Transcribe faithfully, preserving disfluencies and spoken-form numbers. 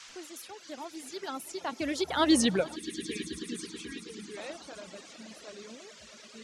Position qui rend visible un site archéologique invisible.